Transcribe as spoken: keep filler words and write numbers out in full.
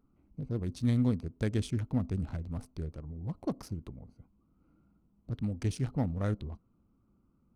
例えばいちねんごに絶対月収ひゃくまん手に入りますって言われたらもうワクワクすると思うんですよ。だってもう月収ひゃくまんもらえると